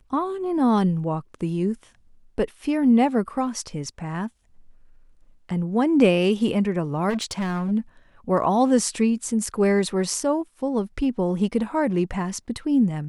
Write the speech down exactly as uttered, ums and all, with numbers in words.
On and on walked the youth, but fear never crossed his path. And one day he entered a large town, where all the streets and squares were so full of people he could hardly pass between them.